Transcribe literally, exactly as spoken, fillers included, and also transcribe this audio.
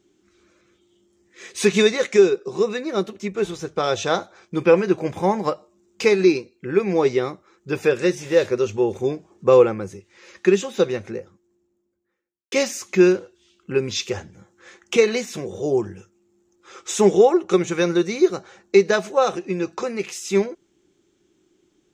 Ce qui veut dire que revenir un tout petit peu sur cette paracha nous permet de comprendre quel est le moyen de faire résider Akadosh Baruch Hu Ba'olam Hazeh. Que les choses soient bien claires. Qu'est-ce que le Mishkan? Quel est son rôle? Son rôle, comme je viens de le dire, est d'avoir une connexion